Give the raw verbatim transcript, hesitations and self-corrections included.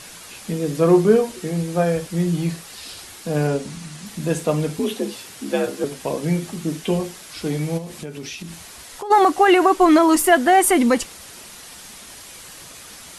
Він заробив, і він знає, він їх е, десь там не пустить, де, де впав. Він купив то, що йому для душі. Коли Миколі виповнилося десять, батьки